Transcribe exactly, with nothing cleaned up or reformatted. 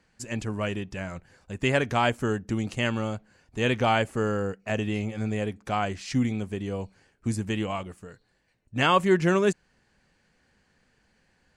and to write it down. Like, they had a guy for doing camera, they had a guy for editing, and then they had a guy shooting the video who's a videographer. Now, if you're a journalist,